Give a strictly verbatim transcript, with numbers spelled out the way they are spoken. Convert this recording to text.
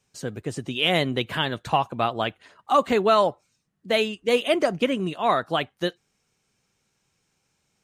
So because at the end they kind of talk about like, okay, well, they they end up getting the arc. Like the